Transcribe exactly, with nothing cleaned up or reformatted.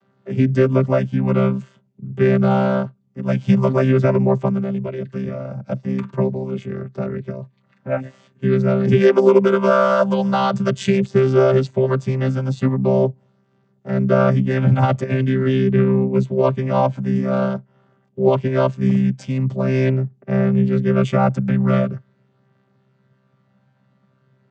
He did look like he would have been, uh, like he looked like he was having more fun than anybody at the uh, at the Pro Bowl this year, Tyreek Hill. Yeah. He was having, he gave a little bit of a, a little nod to the Chiefs. His uh, his former team is in the Super Bowl, and uh, he gave a nod to Andy Reid, who was walking off the uh, walking off the team plane, and he just gave a shot to Big Red.